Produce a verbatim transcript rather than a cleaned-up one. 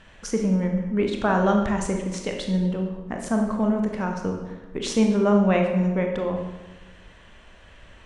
sitting room, reached by a long passage with steps in the middle, at some corner of the castle, which seemed a long way from the great door.